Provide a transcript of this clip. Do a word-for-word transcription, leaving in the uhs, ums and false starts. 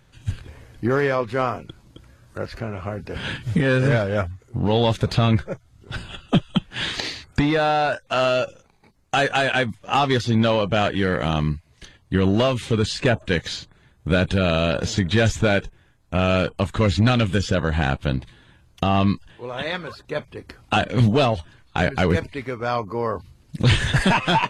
Uriel John. That's kind of hard to... Yeah, yeah, yeah. Roll off the tongue. the uh, uh, I, I, I obviously know about your um, your love for the skeptics that uh, suggest that, uh, of course, none of this ever happened. Um, well, I am a skeptic. I, well, I, I'm a I would... skeptic of Al Gore.